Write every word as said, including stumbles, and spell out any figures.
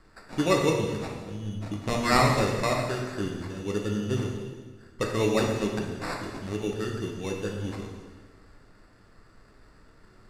He was looking at me. He swung round like past his trees and would have been invisible, but for the white tokens, which enabled her to avoid them easily.